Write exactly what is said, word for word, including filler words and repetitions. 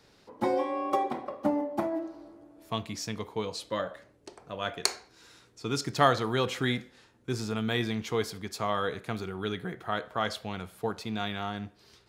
Funky single coil spark. I like it. So this guitar is a real treat. This is an amazing choice of guitar. It comes at a really great pri price point of fourteen ninety-nine.